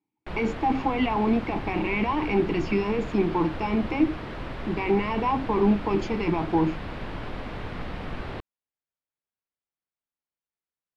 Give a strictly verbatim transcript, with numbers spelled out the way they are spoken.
Esta fue la única carrera entre ciudades importante ganada por un coche de vapor.